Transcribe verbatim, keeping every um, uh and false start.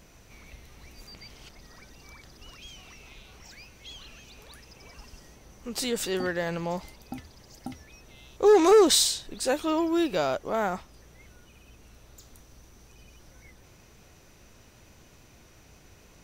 What's your favorite animal? Ooh, moose! Exactly what we got. Wow.